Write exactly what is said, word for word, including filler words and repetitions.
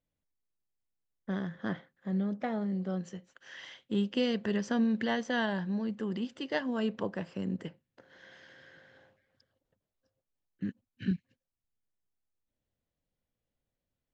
Ajá, anotado entonces. ¿Y qué? ¿Pero son playas muy turísticas o hay poca gente?